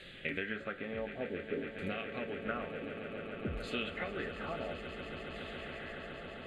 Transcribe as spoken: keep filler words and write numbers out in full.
Like, they're just like any old public, but not public knowledge. So there's probably a tunnel